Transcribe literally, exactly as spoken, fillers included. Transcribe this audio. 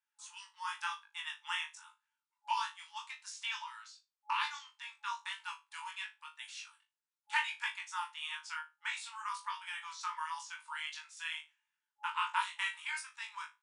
will wind up in Atlanta. But you look at the Steelers, I don't think they'll end up doing it, but they should. Kenny Pickett's not the answer. Mason Rudolph's probably going to go somewhere else in free agency. I, I, and here's the thing with